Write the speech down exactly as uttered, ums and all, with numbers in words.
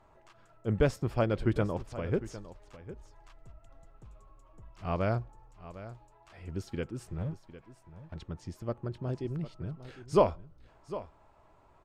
Im besten Fall natürlich dann auch zwei Hits. Aber, aber, hey, ihr wisst, wie das ist, ne? Manchmal ziehst du was, manchmal halt eben nicht, ne? So, so.